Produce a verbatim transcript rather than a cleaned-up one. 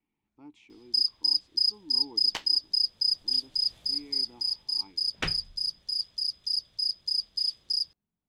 But surely the cross is the lower development, and the spear the higher.